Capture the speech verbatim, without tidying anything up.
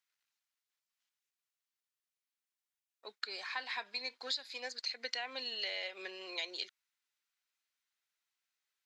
اوكي، هل حابين الكوسة؟ في ناس بتحب تعمل آه، من يعني